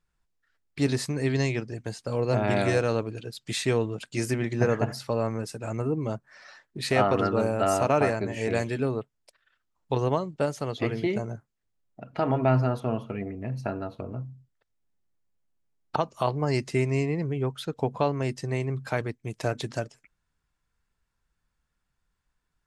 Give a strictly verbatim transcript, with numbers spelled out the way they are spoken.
Birisinin evine girdi mesela, oradan bilgiler He, alabiliriz. Bir şey olur. Gizli bilgiler alırız falan mesela, anladın mı? Bir şey yaparız, anladım. bayağı Daha sarar farklı yani, eğlenceli düşünüyorsun. olur. O zaman ben sana sorayım bir Peki, tane. tamam ben sana sonra sorayım yine senden sonra. Tat alma yeteneğini mi yoksa koku alma yeteneğini mi kaybetmeyi tercih ederdin?